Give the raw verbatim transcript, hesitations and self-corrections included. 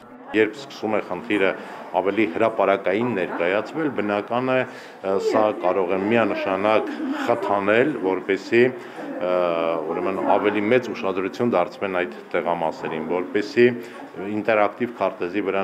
Երբ սկսում է խնդիրը ավելի հրապարակային ներկայացվել, բնական է սա կարող է միանշանակ խթանել, որպեսզի ուրեմն ավելի մեծ ուշադրություն դարձվեն այդ տեղամասերին, որպեսզի ինտերակտիվ քարտեզի վրա